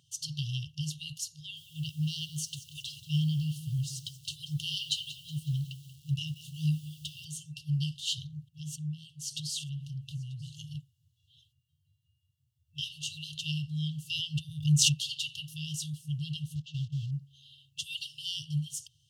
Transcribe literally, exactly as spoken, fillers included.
Today, as we explore what it means to put humanity first, to engage in a movement about prioritizing connection as a means to strengthen community. I'm Judy Jablon, founder and strategic advisor for Leading for Children. Joining me in this